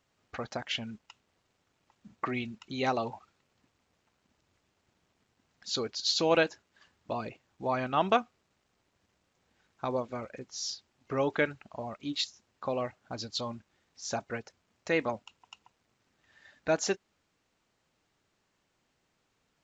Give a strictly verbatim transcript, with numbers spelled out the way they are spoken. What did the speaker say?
protection green yellow. So it's sorted by wire number. However, it's broken, or each color has its own separate table. That's it.